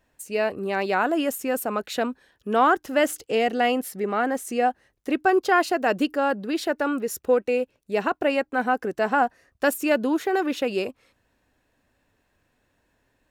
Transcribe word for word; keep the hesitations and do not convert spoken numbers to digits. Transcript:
स्य न्यायालयस्य समक्षं नॉर्थवेस्ट् एर्लैन्स् विमानस्य त्रिपञ्चाशदधिक द्विशतं विस्फोटे यः प्रयत्नः कृतः तस्य दूषणविषये